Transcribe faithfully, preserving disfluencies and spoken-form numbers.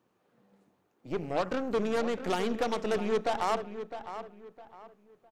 ये मॉडर्न दुनिया में क्लाइंट का मतलब ये होता है आप